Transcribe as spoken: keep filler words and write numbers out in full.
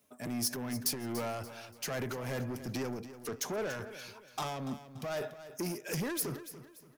and he's going to uh, try to go ahead with the deal with, for Twitter. Um, but he, here's the